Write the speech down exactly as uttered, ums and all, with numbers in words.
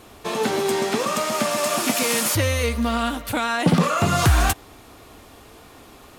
You can't take my pride.